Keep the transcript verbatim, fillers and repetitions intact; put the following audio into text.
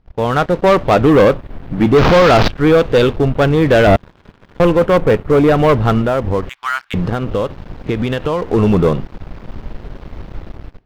কৰ্ণাটকৰ পাদুৰত বিদেশৰ ৰাষ্ট্ৰীয় তেল কোম্পানীৰ দ্বাৰা দখলগত পেট্ৰলিয়ামৰ ভাণ্ডাৰ ভৰ্তি কৰাৰ সিদ্ধান্তত কেবিনেটৰ অনুমোদন।